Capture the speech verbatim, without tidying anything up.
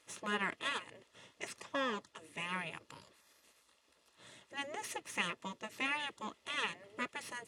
this letter n, is called a variable. And in this example, the variable n represents